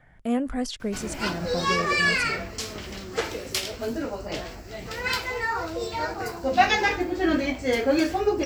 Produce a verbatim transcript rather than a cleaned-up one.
Anne pressed Grace's hand by way of answer.